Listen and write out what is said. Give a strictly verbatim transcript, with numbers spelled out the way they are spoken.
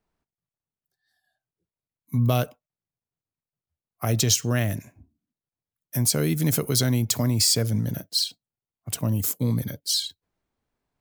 But I just ran. And so even if it was only twenty-seven minutes or twenty-four minutes,